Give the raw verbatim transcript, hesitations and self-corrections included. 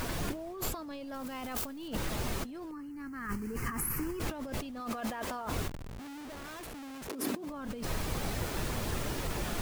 बहुत समय लगाएर पनि यो महिनामा हामीले खासै प्रगति नगर्दा त निराश महसुस पो गर्दैछौँ।